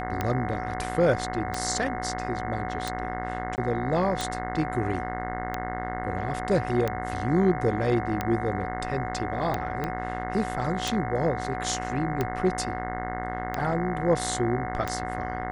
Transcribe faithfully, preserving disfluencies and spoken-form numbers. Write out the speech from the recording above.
Blunder at first incensed his majesty to the last degree, but after he had viewed the lady with an attentive eye, he found she was extremely pretty, and was soon pacified.